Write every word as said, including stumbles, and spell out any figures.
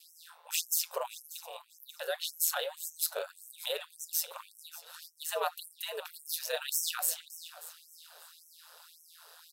o Fusca cromatico, apesar que saiu um Fusca vermelho, Fusca cromatico, mas eu até entendo porque eles fizeram esse chassi.